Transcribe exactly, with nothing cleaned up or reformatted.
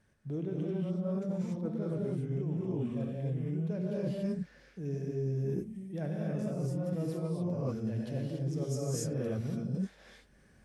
Böyle durumlar çok kadar özgür oluyor. Yani özgür derken e, yani en azından itiraz olmadan yani kendimiz azalsın yani